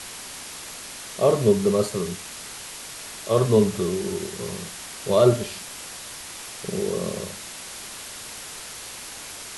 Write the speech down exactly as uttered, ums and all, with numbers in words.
ارنولد مثلا. ارنولد و... والفش و...